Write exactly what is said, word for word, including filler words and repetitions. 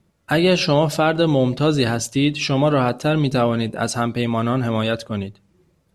اگر شما فرد ممتازی هستید، شما راحت‌تر می‌توانید از همپیمانان حمایت کنید.